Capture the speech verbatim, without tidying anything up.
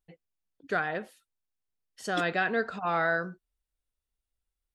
drive. So I got in her car